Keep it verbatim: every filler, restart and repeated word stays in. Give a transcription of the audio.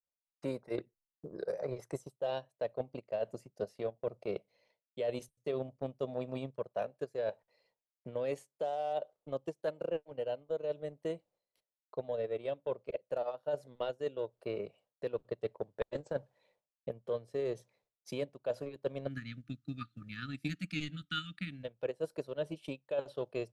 Sí, te- es que sí está, está complicada tu situación porque ya diste un punto muy, muy importante. O sea, no está, no te están remunerando realmente como deberían porque trabajas más de lo que, de lo que te compensan. Entonces, sí, en tu caso yo también andaría un poco bajoneado. Y fíjate que he notado que en empresas que son así chicas o que